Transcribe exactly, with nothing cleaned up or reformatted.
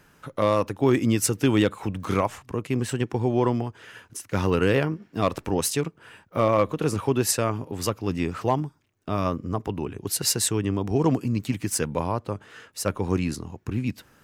такої ініціативи, як Худграф, про який ми сьогодні поговоримо. Це така галерея, арт-простір, котра знаходиться в закладі «Хлам» на Подолі. Оце все сьогодні ми обговоримо, і не тільки це, багато всякого різного. Привіт!